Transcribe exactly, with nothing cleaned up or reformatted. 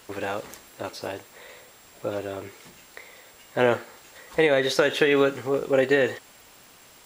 move it out outside. But um, I don't know. Anyway, I just thought I'd show you what, what, what I did.